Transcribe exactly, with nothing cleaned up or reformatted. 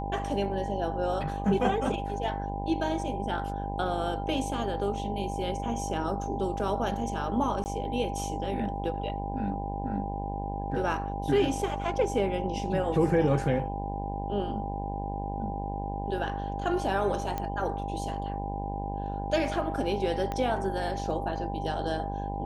那肯定不能吓小朋友。一般情况下，一般情况下，呃，被吓的都是那些他想要主动召唤、他想要冒险猎奇的人，对不对？嗯嗯，对吧？所以吓他这些人，你是没有求锤得锤。嗯，对吧？他们想让我吓他，那我就去吓他。但是他们肯定觉得这样子的手法就比较的